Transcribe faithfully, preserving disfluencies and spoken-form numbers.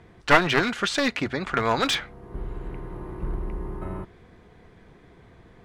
dungeon for safekeeping for the moment.